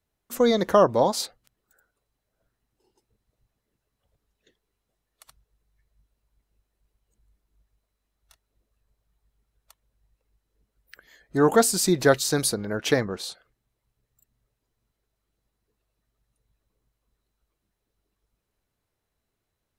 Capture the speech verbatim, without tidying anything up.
For you in the car, boss. You request to see Judge Simpson in her chambers.